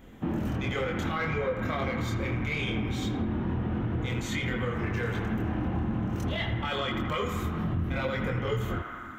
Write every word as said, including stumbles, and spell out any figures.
You go to Time Warp Comics and Games in Cedar Grove, New Jersey. Yeah. I like both, and I like them both for